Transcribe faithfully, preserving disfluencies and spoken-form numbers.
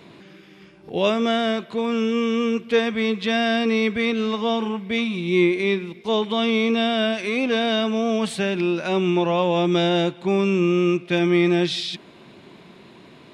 وما كنت بجانب الغربي إذ قضينا إلى موسى الأمر وما كنت من الش